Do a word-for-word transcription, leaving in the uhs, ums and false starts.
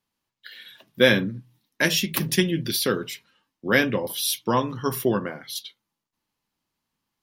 Then, as she continued the search, "Randolph" sprung her foremast.